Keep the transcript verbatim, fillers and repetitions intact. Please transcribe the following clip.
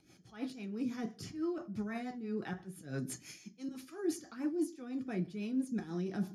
Supply Chain, we had two brand new episodes. In the first, I was joined by James Malley of